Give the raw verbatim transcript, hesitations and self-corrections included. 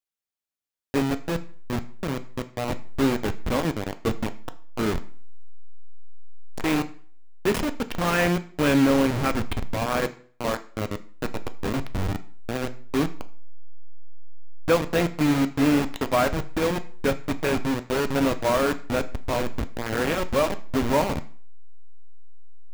This is the time when knowing how to survive part of don't think you need survival skills just because you live in a large metropolitan area. Well, you're wrong.